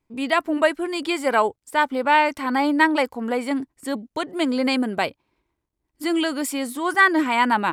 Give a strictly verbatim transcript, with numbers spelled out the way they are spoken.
बिदा फंबायफोरनि गेजेराव जाफ्लेबाय थानाय नांलाय खमलायजों जोबोद मेंग्लिनाय मोनबाय। जों लोगोसे ज' जानो हाया नामा?